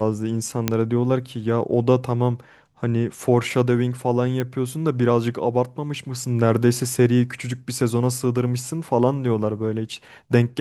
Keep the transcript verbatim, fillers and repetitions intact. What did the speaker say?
bazı insanlara diyorlar ki ya o da tamam hani foreshadowing falan yapıyorsun da birazcık abartmamış mısın? Neredeyse seriyi küçücük bir sezona sığdırmışsın falan diyorlar böyle hiç denk